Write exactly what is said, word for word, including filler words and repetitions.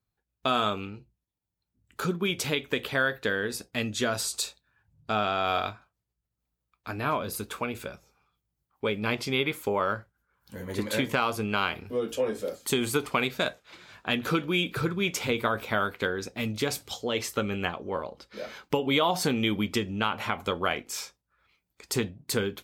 um, could we take the characters and just, uh, uh now it's the twenty-fifth. Wait, nineteen eighty-four right, to two thousand nine. Well, twenty-fifth. So it was the twenty-fifth. And could we could we take our characters and just place them in that world? Yeah. But we also knew we did not have the rights to to